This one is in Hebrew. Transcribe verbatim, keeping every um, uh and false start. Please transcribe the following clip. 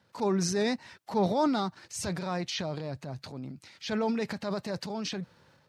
כל זה, קורונה סגרה את שערי התיאטרונים. שלום לכתב התיאטרון של